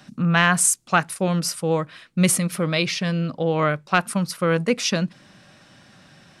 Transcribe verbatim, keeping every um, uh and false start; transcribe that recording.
mass platforms for misinformation or platforms for addiction.